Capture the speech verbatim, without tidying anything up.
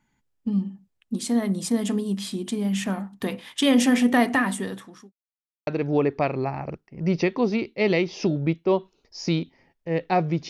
嗯，你现在你现在这么一提这件事儿，对，这件事儿是在大学的图书。Padre vuole parlarti. Dice così e lei subito si eh, avvicina.